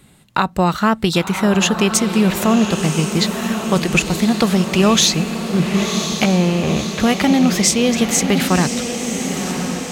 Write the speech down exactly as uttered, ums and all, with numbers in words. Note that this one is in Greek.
από αγάπη, γιατί θεωρούσε ότι έτσι διορθώνει το παιδί της, ότι προσπαθεί να το βελτιώσει, mm-hmm. ε, του έκανε νουθεσίες για τη συμπεριφορά του.